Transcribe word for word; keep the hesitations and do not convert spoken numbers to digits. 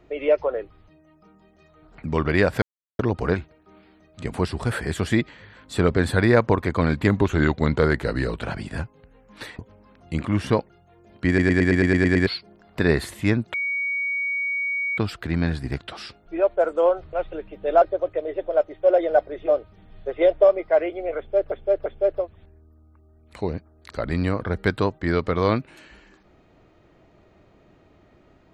me iría con él. Volvería a hacerlo por él, quien fue su jefe. Eso sí, se lo pensaría porque con el tiempo se dio cuenta de que había otra vida. Incluso pide trescientos crímenes directos. Pido perdón, no se les quité el arte porque me hice con la pistola y en la prisión. Reciben todo mi cariño y mi respeto, respeto, respeto. Joder, cariño, respeto, pido perdón.